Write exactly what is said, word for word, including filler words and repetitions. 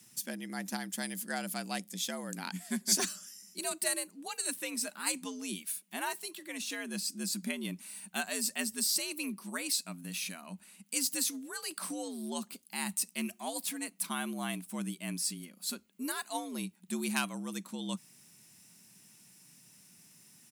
spending my time trying to figure out if I like the show or not. So, you know, Denon, one of the things that I believe, and I think you're going to share this this opinion, uh, as, as the saving grace of this show, is this really cool look at an alternate timeline for the M C U. So not only do we have a really cool look